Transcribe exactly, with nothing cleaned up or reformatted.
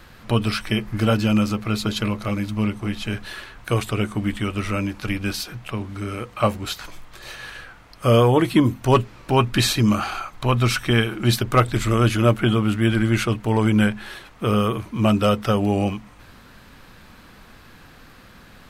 podrške građana za predstojeće lokalne izbore koji će, kao što rekao, biti održani tridesetog avgusta. Ovolikim pod, potpisima podrške vi ste praktično već unaprijed obezbijedili više od polovine uh, mandata u ovom